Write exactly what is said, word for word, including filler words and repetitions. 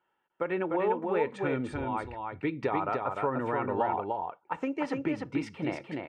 But in a, but world, in a world where terms, where terms like, like big data, big data are thrown, are thrown around, around a lot, I think there's I think a big there's a disconnect, disconnect